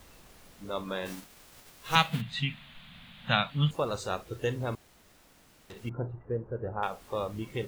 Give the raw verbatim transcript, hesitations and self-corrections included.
når man har politik, der udfolder sig på den her, de konsekvenser det har for Michael